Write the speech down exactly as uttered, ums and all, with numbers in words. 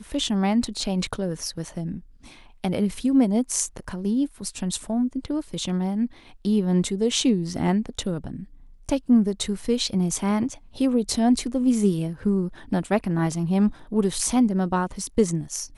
fisherman to change clothes with him, and in a few minutes the Caliph was transformed into a fisherman, even to the shoes and the turban. Taking the two fish in his hand, he returned to the vizier, who, not recognizing him, would have sent him about his business.